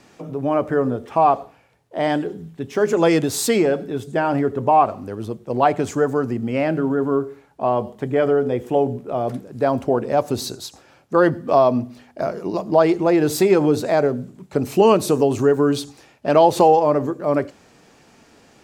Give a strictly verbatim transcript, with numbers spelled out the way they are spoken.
the one up here on the top, and the church of Laodicea is down here at the bottom. There was a, the Lycus River, the Meander River uh, together, and they flowed um, down toward Ephesus. Very um, uh, La- Laodicea was at a confluence of those rivers, and also on a, on a